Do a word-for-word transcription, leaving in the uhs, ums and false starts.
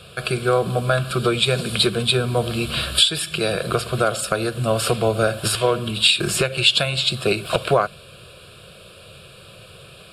takiego momentu dojdziemy, gdzie będziemy mogli wszystkie gospodarstwa jednoosobowe zwolnić z jakiejś części tej opłaty.